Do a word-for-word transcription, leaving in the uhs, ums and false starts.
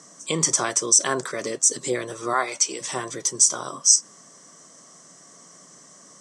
Intertitles and credits appear in a variety of handwritten styles.